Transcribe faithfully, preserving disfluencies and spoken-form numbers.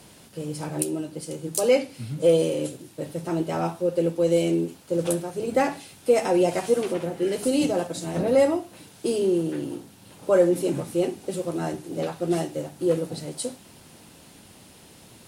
que ahora mismo no te sé decir cuál es, uh-huh. eh, perfectamente abajo te lo pueden te lo pueden facilitar, que había que hacer un contrato indefinido a la persona de relevo y por el cien por ciento de su jornada de la jornada entera, y es lo que se ha hecho.